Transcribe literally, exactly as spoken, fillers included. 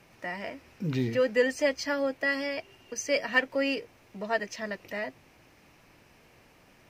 लगता है जी। जो दिल से अच्छा होता है उससे हर कोई बहुत अच्छा लगता है।